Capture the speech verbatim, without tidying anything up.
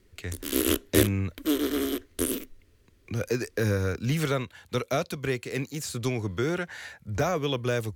Oké. Okay. En... Uh, uh, liever dan eruit te breken en iets te doen gebeuren, dat willen blijven